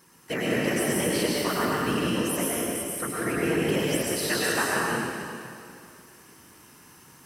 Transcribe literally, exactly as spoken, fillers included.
Their destination for all meetings from premium gifts to showstopping.